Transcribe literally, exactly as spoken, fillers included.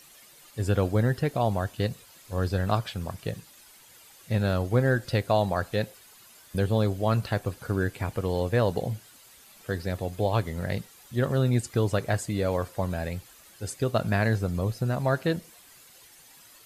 Is it a winner-take-all market, or is it an auction market? In a winner-take-all market, there's only one type of career capital available. For example, blogging, right? You don't really need skills like S E O or formatting. The skill that matters the most in that market